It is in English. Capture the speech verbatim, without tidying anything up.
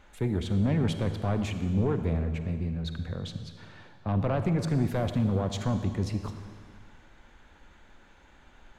figure. So in many respects, Biden should be more advantaged maybe in those comparisons. Um, but I think it's going to be fascinating to watch Trump because he